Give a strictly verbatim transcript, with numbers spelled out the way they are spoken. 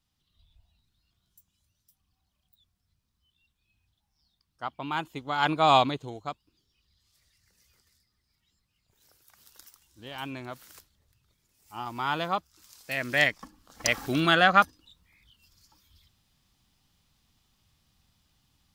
กลับประมาณสิบกว่าอันก็ไม่ถูกครับเหลืออันหนึ่งครับอ้าวมาแล้วครับแต้มแรกแหกถุงมาแล้วครับ